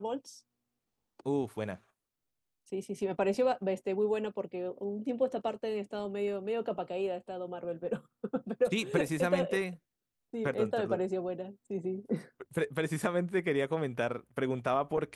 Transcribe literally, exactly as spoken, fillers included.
Bolts. Uf, buena. Sí, sí, sí, me pareció ba- este, muy bueno porque un tiempo esta parte he estado medio, medio capa caída, ha estado Marvel, pero, pero Sí, esta, precisamente, sí, perdón, esta me perdón. pareció buena, sí, sí. Pre- precisamente quería comentar, preguntaba